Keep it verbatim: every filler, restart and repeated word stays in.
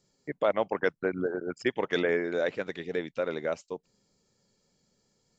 Sí, pa, ¿no? Porque te- le- sí, porque le- hay gente que quiere evitar el gasto.